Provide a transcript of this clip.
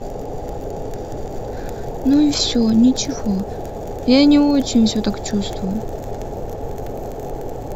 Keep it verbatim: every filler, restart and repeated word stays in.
Ну и все, ничего. Я не очень все так чувствую.